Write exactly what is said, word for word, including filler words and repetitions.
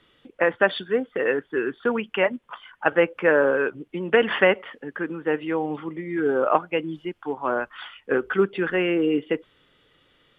euh, s'achever ce, ce, ce week-end avec euh, une belle fête que nous avions voulu euh, organiser pour euh, euh, clôturer cette